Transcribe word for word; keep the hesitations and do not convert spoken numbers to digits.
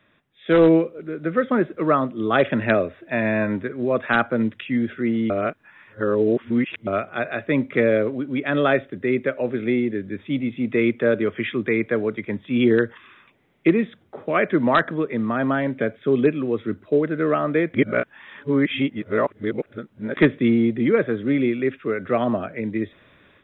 So the, the first one is around life and health and what happened Q three. Uh, uh, I, I think uh, we, we analyzed the data, obviously, the, the C D C data, the official data, what you can see here. It is quite remarkable in my mind that so little was reported around it. Because the, the U S has really lived through a drama in this